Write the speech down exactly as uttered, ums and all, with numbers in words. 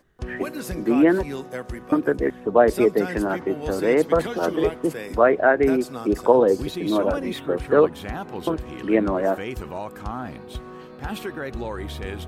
Viena, un tad es vai pietiekšanāties caur e-pasta adresi, vai arī ir kolēģi, kas ir norādījuši par telefonu, vienojās. Pastor Greg Laurie says